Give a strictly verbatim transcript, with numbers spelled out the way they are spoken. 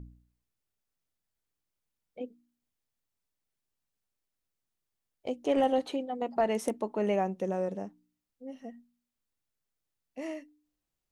Es, es que el arroz chino me parece poco elegante, la verdad. Ajá.